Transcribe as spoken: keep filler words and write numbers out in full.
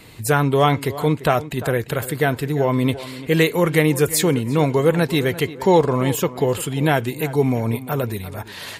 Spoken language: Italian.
utilizzando anche contatti tra i trafficanti di uomini e le organizzazioni non governative che corrono in soccorso di navi e gommoni alla deriva.